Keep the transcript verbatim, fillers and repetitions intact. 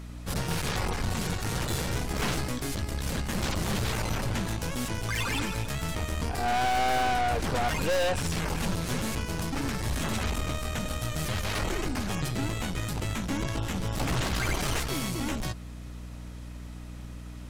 Uh, grab this.